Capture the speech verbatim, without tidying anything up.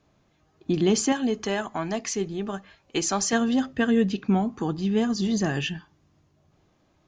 Ils laissèrent les terres en accès libre et s'en servirent périodiquement pour divers usages.